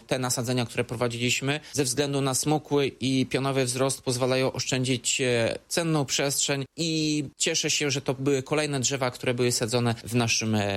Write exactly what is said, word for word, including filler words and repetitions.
Te nasadzenia, które prowadziliśmy, ze względu na smukły i pionowy wzrost pozwalają oszczędzić cenną przestrzeń i cieszę się, że to były kolejne drzewa, które były sadzone w naszym